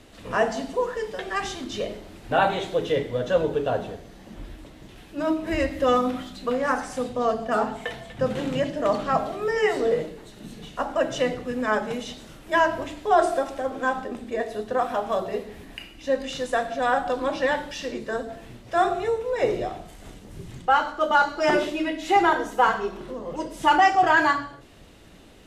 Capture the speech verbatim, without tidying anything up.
A dziewuchy to nasze dzie. Na wieś pociekły, a czemu pytacie? No pytam, bo jak sobota, to by mnie trochę umyły. A pociekły na wieś, jakoś postaw tam na tym piecu trochę wody, żeby się zagrzała, to może jak przyjdę, to mnie umyją. Babko, babko, ja już nie wytrzymam z wami. Od samego rana